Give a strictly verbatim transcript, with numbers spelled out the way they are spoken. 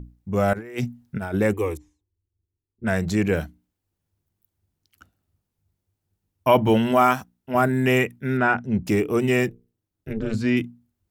Buhari na Lagos, Nigeria. Ọ bụ nwa nwanne nna nke onye nduzi